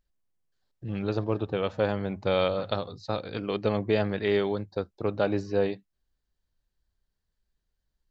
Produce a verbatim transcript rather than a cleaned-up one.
مم، لازم برضو تبقى فاهم انت اه، ص- اللي قدامك بيعمل ايه وانت ترد عليه ازاي.